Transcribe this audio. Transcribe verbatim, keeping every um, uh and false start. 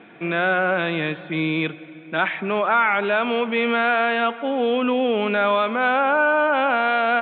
يسير نحن أعلم بما يقولون وما